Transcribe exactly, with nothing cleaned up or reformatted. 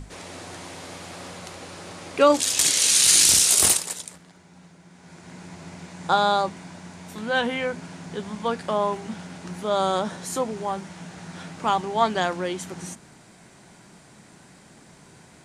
Go! Um, from that here, it looks like, um, the silver one probably won that race, but the